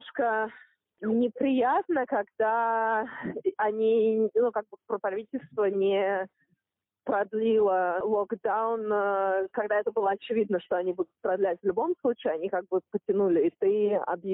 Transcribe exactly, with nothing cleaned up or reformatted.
неприятно, когда они, ну, как бы правительство не продлило локдаун, когда это было очевидно, что они будут продлять в любом случае, они как бы потянули, и ты объявил